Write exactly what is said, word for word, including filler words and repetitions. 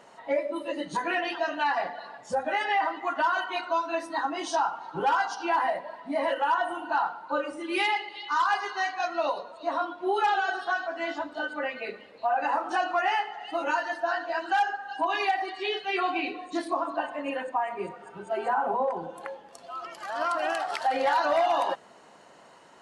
एक दूसरे से झगड़े नहीं करना है। झगड़े में हमको डाल के कांग्रेस ने हमेशा राज किया है, यह है राज उनका। और इसलिए आज तय कर लो कि हम पूरा राजस्थान प्रदेश हम चल पड़ेंगे, और अगर हम चल पड़े तो राजस्थान के अंदर कोई ऐसी चीज नहीं होगी जिसको हम करके नहीं रख पाएंगे। तो तैयार हो, तैयार हो।